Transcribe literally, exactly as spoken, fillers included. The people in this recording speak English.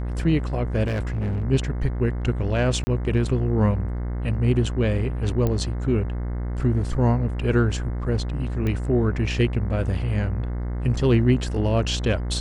At three o'clock that afternoon, Mister Pickwick took a last look at his little room and made his way, as well as he could, through the throng of debtors who pressed eagerly forward to shake him by the hand, until he reached the lodge steps.